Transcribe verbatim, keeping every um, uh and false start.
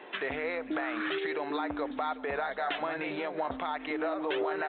The headbang, treat them like a bop it. I got money in one pocket, other one